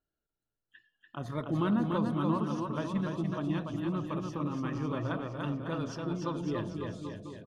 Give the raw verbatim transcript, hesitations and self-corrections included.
Es recomana que els menors vagin acompanyats d'una persona major d'edat en cadascun dels viatges.